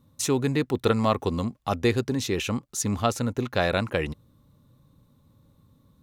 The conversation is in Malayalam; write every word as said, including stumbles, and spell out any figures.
അശോകന്റെ പുത്രന്മാർക്കൊന്നും അദ്ദേഹത്തിന് ശേഷം സിംഹാസനത്തിൽ കയറാൻ കഴിഞ്ഞില്ല.